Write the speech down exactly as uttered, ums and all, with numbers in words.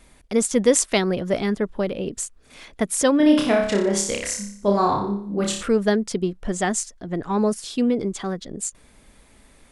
It is to this family of the anthropoid apes that so many characteristics belong, which prove them to be possessed of an almost human intelligence.